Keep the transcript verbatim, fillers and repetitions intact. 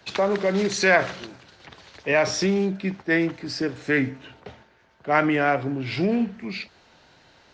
está no caminho certo. É assim que tem que ser feito. Caminharmos juntos